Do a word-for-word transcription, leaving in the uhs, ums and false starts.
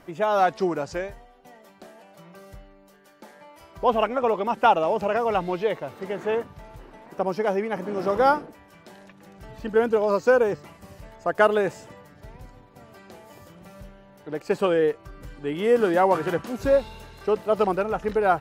Y ya da churas, ¿eh? Vamos a arrancar con lo que más tarda, vamos a arrancar con las mollejas. Fíjense, estas mollejas divinas que tengo yo acá. Simplemente lo que vamos a hacer es sacarles el exceso de, de hielo y de agua que yo les puse. Yo trato de mantenerlas siempre las,